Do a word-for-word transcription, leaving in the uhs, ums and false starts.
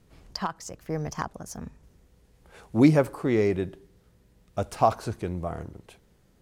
toxic for your metabolism? We have created a toxic environment.